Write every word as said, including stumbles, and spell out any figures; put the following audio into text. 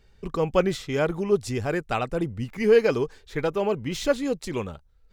কোম্পানির শেয়ারগুলো যে হারে তাড়াতাড়ি বিক্রি হয়ে গেল সেটা তো আমার বিশ্বাসই হচ্ছিল না!